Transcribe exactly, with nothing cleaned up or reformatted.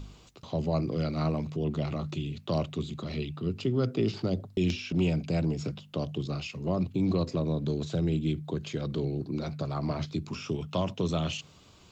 ha van olyan állampolgár, aki tartozik a helyi költségvetésnek, és milyen természetű tartozása van, ingatlanadó, személygépkocsi adó, nem talán más típusú tartozás.